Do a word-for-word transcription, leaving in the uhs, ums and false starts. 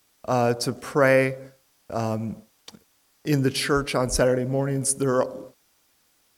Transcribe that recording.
uh, to pray um, in the church on Saturday mornings. There are